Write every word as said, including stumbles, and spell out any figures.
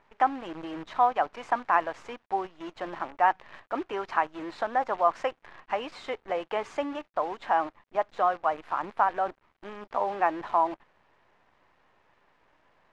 今年年初由資深大律師貝爾進行嘅。咁調查研訊呢就獲悉，喺雪梨嘅星益賭場一再違反法律，誤導銀行